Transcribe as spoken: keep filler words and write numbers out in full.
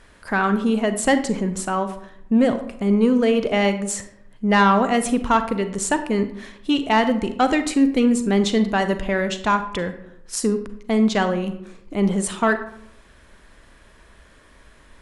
Crown, he had said to himself, milk and new-laid eggs. Now, as he pocketed the second, he added the other two things mentioned by the parish doctor, soup and jelly, and his heart